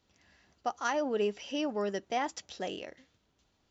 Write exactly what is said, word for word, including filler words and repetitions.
But I would if he were the best player.